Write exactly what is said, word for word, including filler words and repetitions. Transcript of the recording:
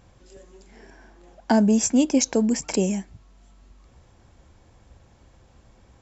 объясните что быстрее